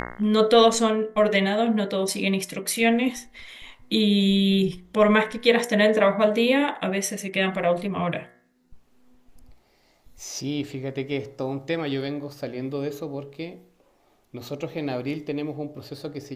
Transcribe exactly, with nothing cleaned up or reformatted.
No todos son ordenados, no todos siguen instrucciones y por más que quieras tener el trabajo al día, a veces se quedan para última hora. Sí, fíjate que es todo un tema. Yo vengo saliendo de eso porque nosotros en abril tenemos un proceso que se